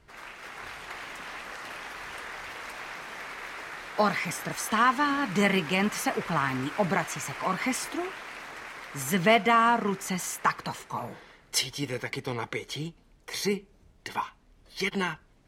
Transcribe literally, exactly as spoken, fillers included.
Orchestr vstává, dirigent se uklání, obrací se k orchestru, zvedá ruce s taktovkou. Cítíte taky to napětí? Tři, dva, jedna,